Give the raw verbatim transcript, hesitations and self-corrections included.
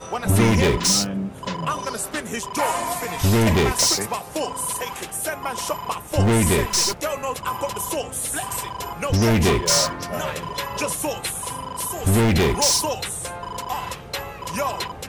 When I see Rudix. him, I'm gonna spin his jaw. Finish. Rudix. Take it. Send man shot by force. Rudix. Your girl knows I've got the sauce. Flex it. No Rudix. Nothing. Just sauce. Sauce. Rudix. Raw sauce. Uh, yo.